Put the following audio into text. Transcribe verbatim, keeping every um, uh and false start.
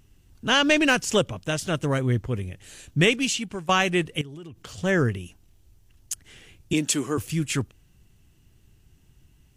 Nah, maybe not slip up. That's not the right way of putting it. Maybe she provided a little clarity into her future